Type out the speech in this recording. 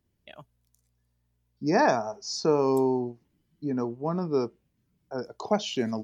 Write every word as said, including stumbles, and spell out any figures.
you know. Yeah. So, you know, one of the a question